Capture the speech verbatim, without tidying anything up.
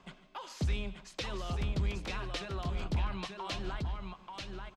Scene, still up, we ain't got Dilla. Armor on like, armor on like.